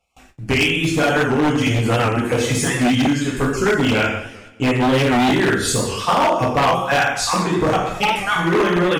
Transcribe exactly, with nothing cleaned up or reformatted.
Baby's got her blue jeans on because she said you used it for trivia in later years. So how about that? Somebody brought, I'm really, really